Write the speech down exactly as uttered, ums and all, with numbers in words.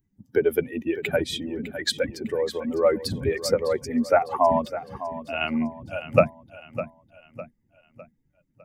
bit of an idiot case, you would expect a driver on the road to be accelerating that hard. Um, that, that